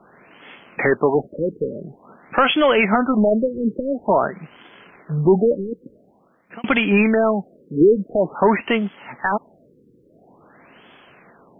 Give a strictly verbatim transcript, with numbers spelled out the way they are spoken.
paperless typing, personal eight hundred number and cell phone, Google Apps, company email, WordPress hosting, app